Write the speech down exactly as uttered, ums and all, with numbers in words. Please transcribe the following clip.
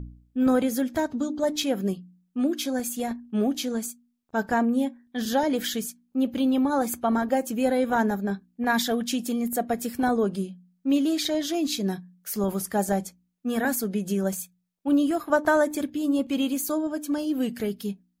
Но результат был плачевный. Мучилась я, мучилась, пока мне, сжалившись, не принималась помогать Вера Ивановна, наша учительница по технологии. Милейшая женщина, к слову сказать, не раз убедилась. У нее хватало терпения перерисовывать мои выкройки,